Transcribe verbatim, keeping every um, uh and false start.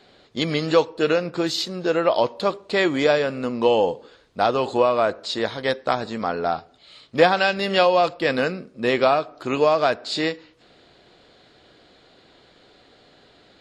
이 민족들은 그 신들을 어떻게 위하였는고 나도 그와 같이 하겠다 하지 말라. 내 하나님 여호와께는 내가 그와 같이